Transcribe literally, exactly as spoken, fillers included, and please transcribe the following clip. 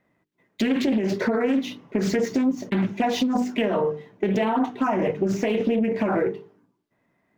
Due to his courage, persistence, and professional skill, the downed pilot was safely recovered.